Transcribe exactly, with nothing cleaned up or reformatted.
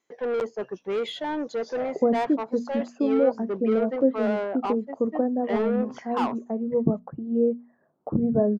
Japanese occupation, Japanese staff uwacitse ku officers icumu used the akemera ko building for jenoside bikorwa offices n'abantu and kandi house. ari bo bakwiye kubibazwa